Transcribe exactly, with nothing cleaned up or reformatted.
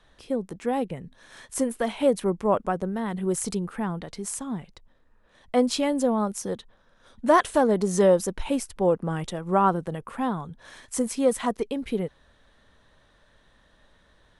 killed the dragon, since the heads were brought by the man who was sitting crowned at his side. And Qianzhou answered, "That fellow deserves a pasteboard mitre rather than a crown, since he has had the impudence